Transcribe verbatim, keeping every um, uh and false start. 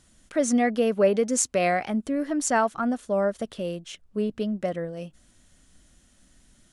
Prisoner gave way to despair and threw himself on the floor of the cage, weeping bitterly.